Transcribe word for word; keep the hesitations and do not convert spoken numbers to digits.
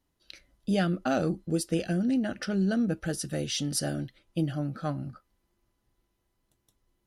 Yam O was the only natural lumber preservation zone in Hong Kong.